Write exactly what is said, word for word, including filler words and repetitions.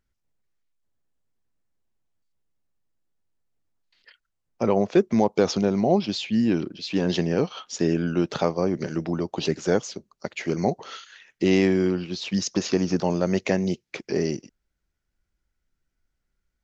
Alors en fait, moi personnellement, je suis, euh, je suis ingénieur. C'est le travail, ou bien le boulot que j'exerce actuellement. Et euh, je suis spécialisé dans la mécanique et